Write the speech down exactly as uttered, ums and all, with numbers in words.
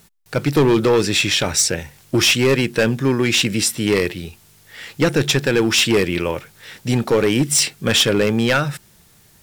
Capitolul douăzeci și șase. Ușierii templului și vistierii. Iată cetele ușierilor. Din Coreiți, Meșelemia,